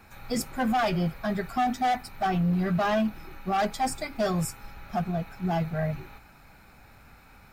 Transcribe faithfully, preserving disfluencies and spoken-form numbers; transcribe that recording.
is provided under contract by nearby Rochester Hills Public Library.